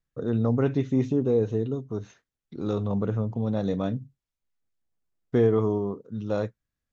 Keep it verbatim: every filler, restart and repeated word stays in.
El nombre es difícil de decirlo, pues los nombres son como en alemán, pero la